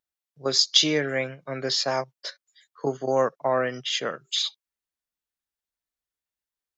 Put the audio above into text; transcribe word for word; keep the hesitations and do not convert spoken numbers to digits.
was cheering on the South, who wore orange shirts.